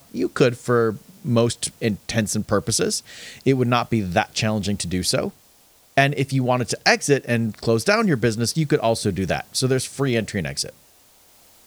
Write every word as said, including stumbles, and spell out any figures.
You could for most intents and purposes. It would not be that challenging to do so. And if you wanted to exit and close down your business, you could also do that. So there's free entry and exit.